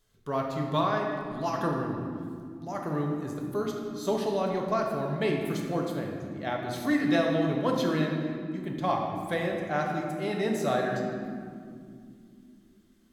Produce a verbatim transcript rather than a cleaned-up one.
Brought to you by Locker Room. Locker Room is the first social audio platform made for sports fans. The app is free to download, and once you're in, you can talk with fans, athletes, and insiders